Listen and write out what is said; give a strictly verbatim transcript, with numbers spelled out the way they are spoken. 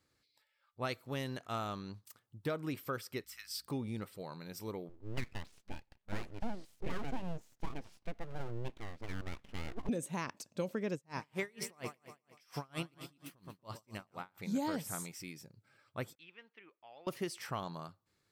Like when um, Dudley first gets his school uniform and his little... And his hat. Don't forget his hat. Harry's like, like, like trying to keep from busting out laughing yes. the first time he sees him. Like even through all of his trauma,